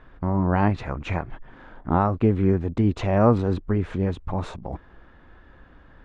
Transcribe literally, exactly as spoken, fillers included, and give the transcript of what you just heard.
All right, old chap. I'll give you the details as briefly as possible.